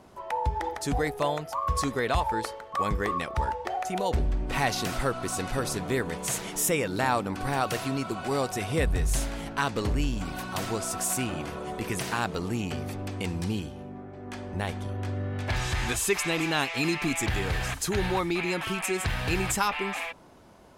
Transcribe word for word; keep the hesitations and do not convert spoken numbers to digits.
Two great phones, two great offers, one great network. T-Mobile. Passion, purpose, and perseverance. Say it loud and proud like you need the world to hear this. I believe I will succeed because I believe in me. Nike. The six ninety-nine Any Pizza Deals. Two or more medium pizzas, any toppings.